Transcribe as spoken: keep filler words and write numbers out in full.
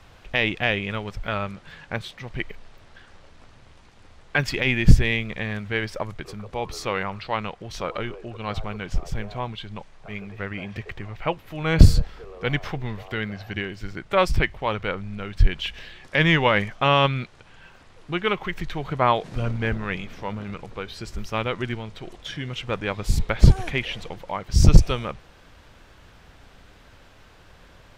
A A, you know, with um, anisotropic anti-aliasing and various other bits and bobs. Sorry, I'm trying to also organise my notes at the same time, which is not being very indicative of helpfulness. The only problem with doing these videos is it does take quite a bit of notage. Anyway, um, we're going to quickly talk about the memory for a moment of both systems. I don't really want to talk too much about the other specifications of either system.